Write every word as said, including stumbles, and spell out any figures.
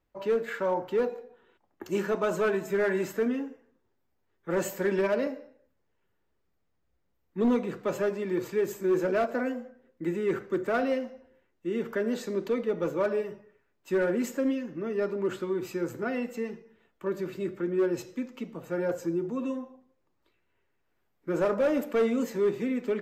Шаукет, Шаукет. Их обозвали террористами, расстреляли. Многих посадили в следственные изоляторы, где их пытали. И в конечном итоге обозвали террористами. Но я думаю, что вы все знаете. Против них применялись пытки, повторяться не буду. Назарбаев появился в эфире только